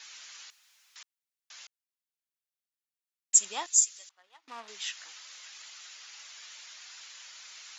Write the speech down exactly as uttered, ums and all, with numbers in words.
тебя всегда твоя малышка.